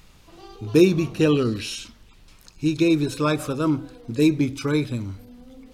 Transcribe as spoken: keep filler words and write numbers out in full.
baby killers. He gave his life for them. They betrayed him.